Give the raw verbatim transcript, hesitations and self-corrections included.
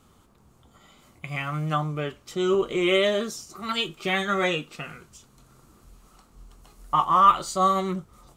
And number two is Sonic Generations. An awesome